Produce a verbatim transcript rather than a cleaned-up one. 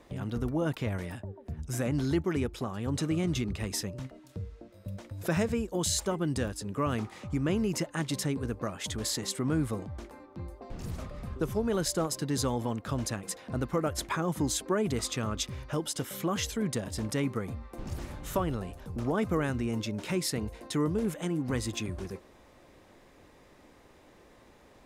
under the work area, then liberally apply onto the engine casing. For heavy or stubborn dirt and grime, you may need to agitate with a brush to assist removal. The formula starts to dissolve on contact, and the product's powerful spray discharge helps to flush through dirt and debris. Finally, wipe around the engine casing to remove any residue with a